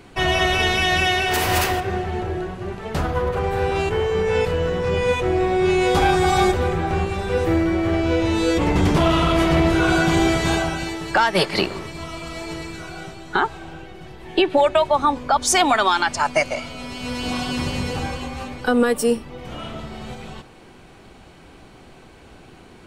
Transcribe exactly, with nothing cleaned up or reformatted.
का देख रही हो? हाँ, ये फोटो को हम कब से मड़वाना चाहते थे। अम्मा जी,